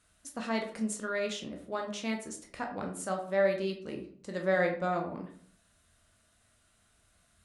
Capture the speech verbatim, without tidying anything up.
It's the height of consideration if one chances to cut oneself very deeply, to the very bone.